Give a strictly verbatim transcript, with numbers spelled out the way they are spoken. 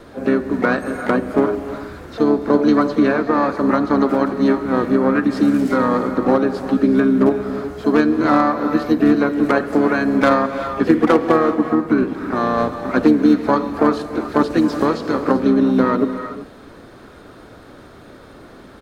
They've bat four. So probably once we have uh, some runs on the board, we have, uh, we've already seen the, the ball is keeping a little low. So when uh, obviously they'll have to bat four, and uh, if we put up a good total, uh, I think we first first things first uh, probably will uh, look.